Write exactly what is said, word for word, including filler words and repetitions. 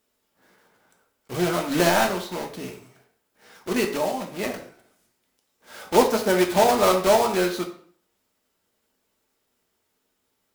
Och hur han lär oss någonting. Och det är Daniel. Och oftast när vi talar om Daniel så